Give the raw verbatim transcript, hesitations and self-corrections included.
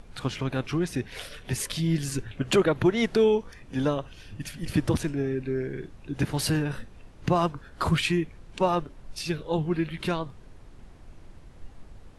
Quand je le regarde jouer, c'est les skills, le joga bonito. Il est là, il, il fait danser le, le, le défenseur. Bam, crochet, bam, tire, enroulé lucarne.